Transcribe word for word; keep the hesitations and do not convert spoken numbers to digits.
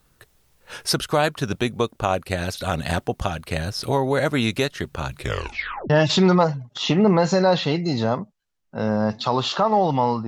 Subscribe to the Big Book Podcast on Apple Podcasts or wherever you get your podcasts. Yani şimdi, şimdi mesela şey diyeceğim, e, çalışkan olmalı